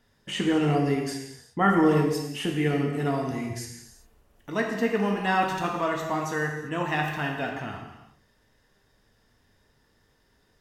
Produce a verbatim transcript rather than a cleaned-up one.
should be owned in all leagues. Marvin Williams should be owned in all leagues. I'd like to take a moment now to talk about our sponsor, no halftime dot com.